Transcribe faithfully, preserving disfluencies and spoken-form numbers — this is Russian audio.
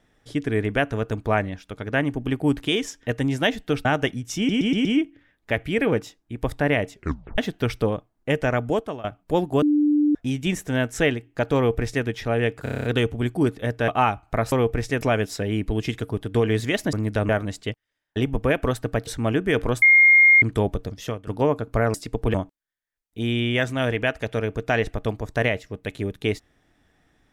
хитрые ребята в этом плане, что когда они публикуют кейс, это не значит то, что надо идти и копировать и повторять. Значит то, что это работало полгода. Единственная цель, которую преследует человек, когда ее публикует, это а. простору преследоваться и получить какую-то долю известности, недоверности, либо б. просто по самолюбию, просто каким-то опытом. Все, другого, как правило, типа популярно. И я знаю ребят, которые пытались потом повторять вот такие вот кейсы.